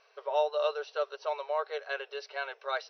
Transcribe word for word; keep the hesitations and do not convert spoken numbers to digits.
of all the other stuff that's on the market at a discounted price.